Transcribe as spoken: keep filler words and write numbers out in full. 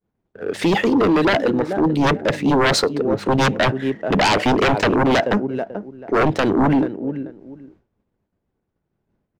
في حين إن لأ، المفروض يبقى في وسط، المفروض يبقى نبقى عارفين إمتى نقول لأ وإمتى نقول